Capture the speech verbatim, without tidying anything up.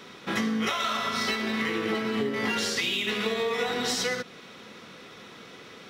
Lost, seen him go around the circle.